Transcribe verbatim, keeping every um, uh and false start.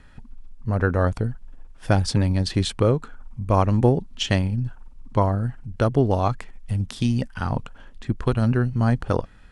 muttered Arthur, fastening as he spoke, bottom bolt, chain, bar, double lock, and key out to put under my pillow.